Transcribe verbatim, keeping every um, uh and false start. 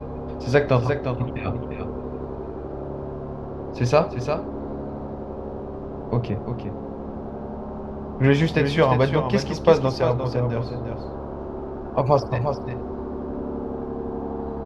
C'est ça que t'es en train de faire. C'est ça? C'est ça? Ok, ok. Je vais juste être sûr, hein. Bah, donc, qu'est-ce qui se passe dans ces Sanders? Enfin, c'était...